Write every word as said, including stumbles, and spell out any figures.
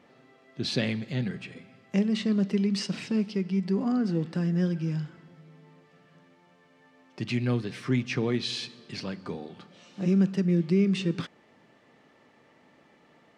the same energy. אלה שמטילים ספק יגידו, אה, זו אותה אנרגיה. Did you know that free choice is like gold? האם אתם יודעים ש...